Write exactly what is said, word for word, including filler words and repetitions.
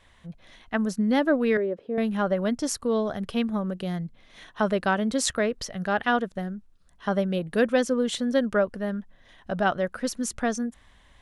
and was never weary of hearing how they went to school and came home again, how they got into scrapes and got out of them, how they made good resolutions and broke them, about their Christmas presents,